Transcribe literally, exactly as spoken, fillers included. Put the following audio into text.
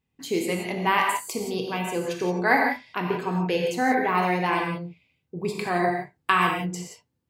choosing, and that's to make myself stronger and become better rather than weaker and